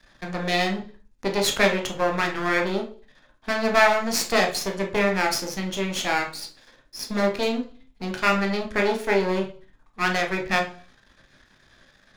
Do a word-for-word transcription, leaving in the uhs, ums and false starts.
and the men, the discreditable minority, hung about on the steps of the beer houses and gin shops, smoking and commenting pretty freely on every pack.